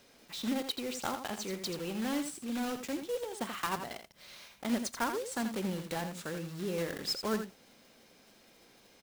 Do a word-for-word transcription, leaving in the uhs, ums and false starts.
Mention it to yourself as you're doing this. You know, drinking is a habit, and it's probably something you've done for years or